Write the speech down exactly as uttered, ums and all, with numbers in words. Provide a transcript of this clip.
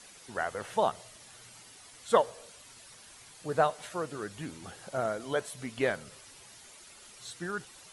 rather fun. So, without further ado, uh, let's begin. Spirit,